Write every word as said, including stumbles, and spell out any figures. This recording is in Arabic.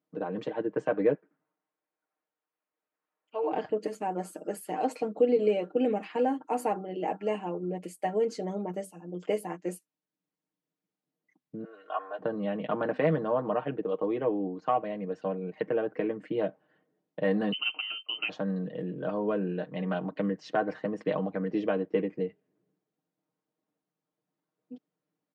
ما بتعلمش لحد التاسع بجد؟ هو اخر تسعة بس بس اصلا كل اللي كل مرحلة اصعب من اللي قبلها، وما تستهونش ان هم تسعة دول تسعة تسعة. امم عامة يعني اما انا فاهم ان هو المراحل بتبقى طويلة وصعبة يعني، بس هو الحتة اللي أنا بتكلم فيها ان عشان اللي هو ال... يعني ما ما كملتيش بعد الخامس ليه، او ما كملتيش بعد التالت ليه؟